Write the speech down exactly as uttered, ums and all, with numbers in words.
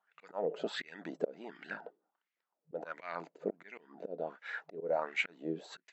Jag kan också se en bit av himlen. Men den var alltför grumlad av det orangea ljuset